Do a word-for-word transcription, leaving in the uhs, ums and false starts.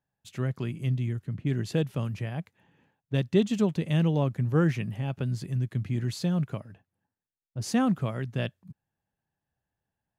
directly into your computer's headphone jack, that digital to analog conversion happens in the computer's sound card. A sound card that